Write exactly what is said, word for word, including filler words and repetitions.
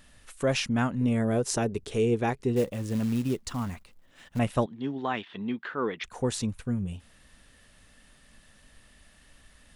Fresh mountain air outside the cave acted as an immediate tonic, and I felt new life and new courage coursing through me.